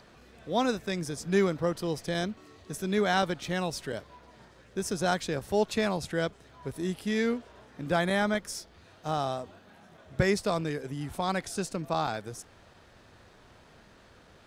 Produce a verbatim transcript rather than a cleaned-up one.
One of the things that's new in Pro Tools ten is the new Avid channel strip. This is actually a full channel strip with E Q and dynamics uh, based on the, the Euphonics System five. This